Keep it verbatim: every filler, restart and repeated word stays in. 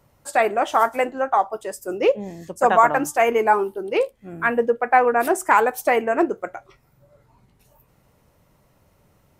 స్టైల్లో short length లో top వచ్చేస్తుంది. సో బాటమ్ స్టైల్ ఇలా ఉంటుంది. అండ్ దుపట్టా కూడాను స్కాలప్ స్టైల్లోనే దుపట్టా.